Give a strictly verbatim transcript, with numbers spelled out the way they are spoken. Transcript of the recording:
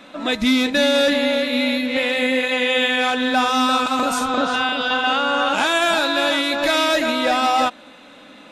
मदीने में अल्लाह